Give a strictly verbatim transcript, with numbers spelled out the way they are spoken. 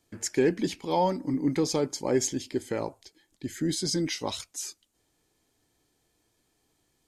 gelblich-braun und unterseits weißlich gefärbt, die Füße sind schwarz.